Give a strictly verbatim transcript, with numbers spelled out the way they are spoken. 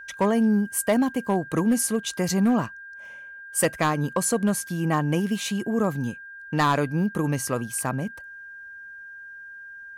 Školení s tématikou Průmyslu čtyři tečka nula. Setkání osobností na nejvyšší úrovni. Národní průmyslový summit.